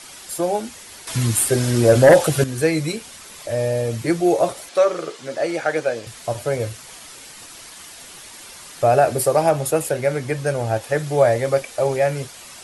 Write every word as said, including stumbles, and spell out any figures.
نفسهم في المواقف اللي زي دي آه بيبقوا اخطر من اي حاجه تانية حرفيا. فلا بصراحه مسلسل جامد جدا وهتحبه وهيعجبك قوي يعني.